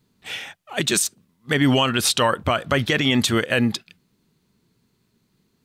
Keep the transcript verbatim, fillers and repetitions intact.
I just maybe wanted to start by, by getting into it. And